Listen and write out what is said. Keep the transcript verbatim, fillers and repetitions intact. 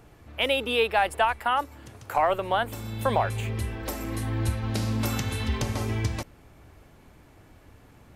N A D A guides dot com, Car of the Month for March.